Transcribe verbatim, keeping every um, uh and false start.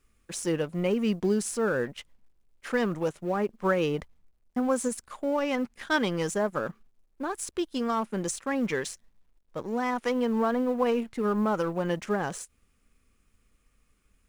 suit of navy blue serge, trimmed with white braid, and was as coy and cunning as ever, not speaking often to strangers, but laughing and running away to her mother when addressed.